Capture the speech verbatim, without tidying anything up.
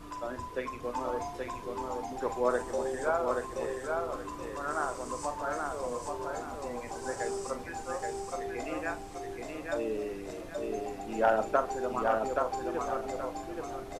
Técnico nuevo, técnico nuevo, muchos jugadores que hemos llegado, jugadores que hemos llegado, este, bueno nada, cuando pasa nada, cuando pasa nada, tienen que entender que hay un proceso, que hay un proceso que genera, que genera, eh, eh, y adaptarse lo más rápido posible.